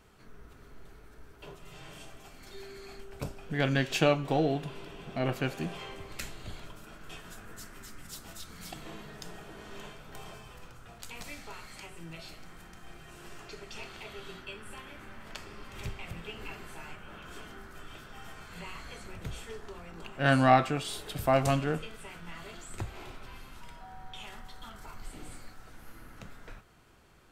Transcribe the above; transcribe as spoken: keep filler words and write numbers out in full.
We got a Nick Chubb gold out of fifty. Every box has a mission to protect everything inside and everything outside. That is where the true glory lies. Aaron Rodgers to five hundred. Inside matters. Count on boxes.